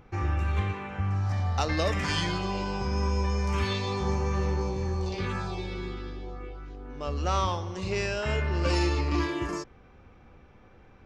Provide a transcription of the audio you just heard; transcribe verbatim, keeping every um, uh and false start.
I love you, my long-haired lady.